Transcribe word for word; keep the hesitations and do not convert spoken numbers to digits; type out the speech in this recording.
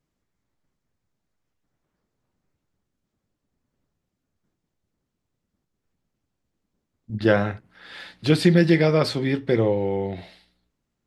Ya. Yo sí me he llegado a subir, pero